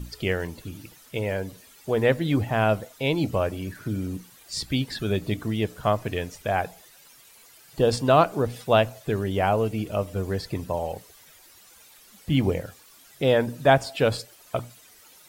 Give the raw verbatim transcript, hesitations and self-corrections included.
It's guaranteed. And whenever you have anybody who speaks with a degree of confidence that does not reflect the reality of the risk involved, beware. And that's just a